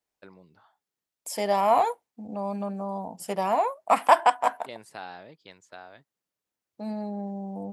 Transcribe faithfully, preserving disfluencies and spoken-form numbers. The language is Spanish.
del mundo. ¿Será? No, no, no, ¿será? ¿Quién sabe? ¿Quién sabe? Mm,